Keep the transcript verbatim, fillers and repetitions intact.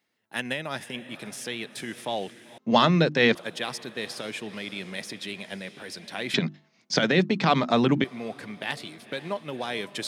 And then I think you can see it twofold. One, that they've adjusted their social media messaging and their presentation. So they've become a little bit more combative, but not in a way of just